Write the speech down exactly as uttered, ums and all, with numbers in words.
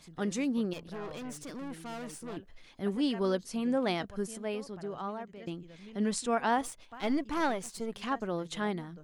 On drinking it, he will instantly fall asleep, and we will obtain the lamp, whose slaves will do all our bidding, and restore us and the palace to the capital of China.